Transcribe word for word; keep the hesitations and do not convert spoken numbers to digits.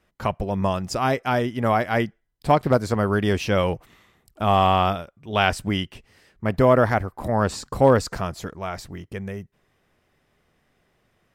couple of months. I, I you know, I, I talked about this on my radio show uh, last week. My daughter had her chorus chorus concert last week, and they